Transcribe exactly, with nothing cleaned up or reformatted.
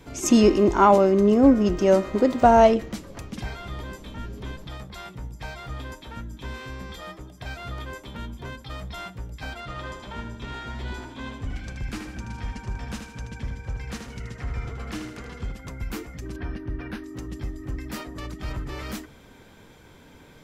See you in our new video. Goodbye.